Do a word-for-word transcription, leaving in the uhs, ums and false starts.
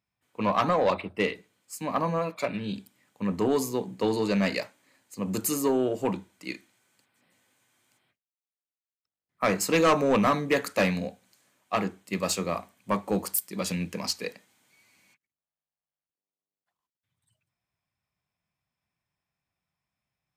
この穴を開けて、その穴の中に、この銅像、銅像じゃないや、その仏像を掘るっていう。はい、それがもう何百体もあるっていう場所が、バックオークツっていう場所になってまして。